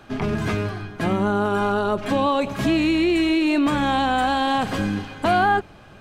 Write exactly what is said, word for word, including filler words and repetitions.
Από κύμα